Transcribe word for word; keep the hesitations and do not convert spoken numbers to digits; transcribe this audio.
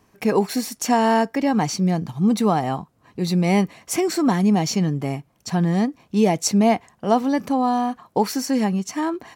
이렇게 옥수수차 끓여 마시면 너무 좋아요. 요즘엔 생수 많이 마시는데 저는 이 아침에 러브레터와 옥수수 향이 참